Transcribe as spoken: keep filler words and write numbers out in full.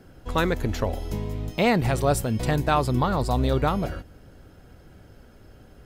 climate control, and has less than ten thousand miles on the odometer.